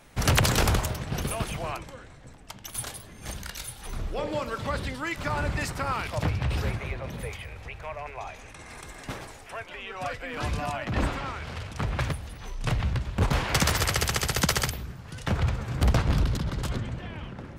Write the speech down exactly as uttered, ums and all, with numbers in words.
Dodge one. one one requesting recon at this time. Copy. U A V is on station. Recon online. Friendly U A V online. This time.